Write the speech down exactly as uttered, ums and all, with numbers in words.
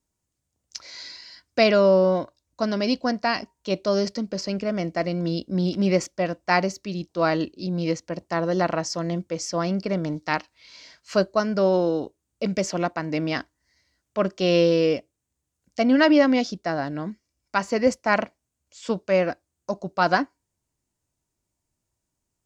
Pero cuando me di cuenta que todo esto empezó a incrementar en mí, mi mi despertar espiritual y mi despertar de la razón empezó a incrementar, fue cuando empezó la pandemia, porque tenía una vida muy agitada, ¿no? Pasé de estar súper ocupada